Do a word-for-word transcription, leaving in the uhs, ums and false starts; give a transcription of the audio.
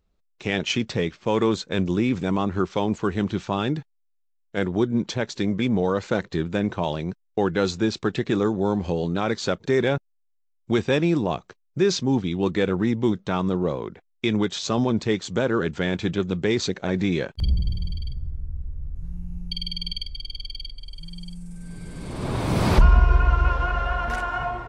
Can't she take photos and leave them on her phone for him to find? And wouldn't texting be more effective than calling, or does this particular wormhole not accept data? With any luck, this movie will get a reboot down the road, in which someone takes better advantage of the basic idea.